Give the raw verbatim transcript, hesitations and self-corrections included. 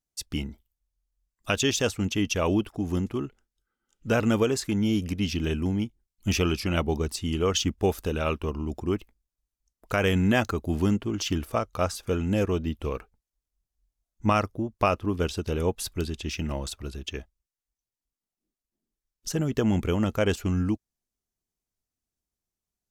spini. Aceștia sunt cei ce aud cuvântul, dar năvălesc în ei grijile lumii, înșelăciunea bogățiilor și poftele altor lucruri, care înneacă cuvântul și îl fac astfel neroditor. Marcu patru, versetele optsprezece și nouăsprezece. Să ne uităm împreună care sunt lucrurile